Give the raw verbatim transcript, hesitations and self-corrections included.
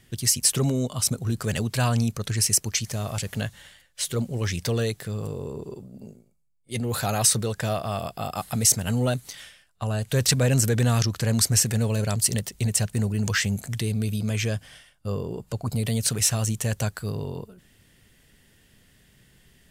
tisíc stromů a jsme uhlíkově neutrální, protože si spočítá a řekne, strom uloží tolik, jednoduchá násobilka a, a, a my jsme na nule. Ale to je třeba jeden z webinářů, kterému jsme se věnovali v rámci iniciativy No Greenwashing, kdy my víme, že pokud někde něco vysázíte, tak